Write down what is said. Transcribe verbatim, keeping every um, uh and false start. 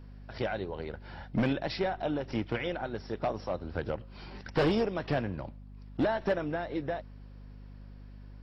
أخي علي وغيره. من الأشياء التي تعين على الاستيقاظ صلاة الفجر تغيير مكان النوم. لا تنم نائدة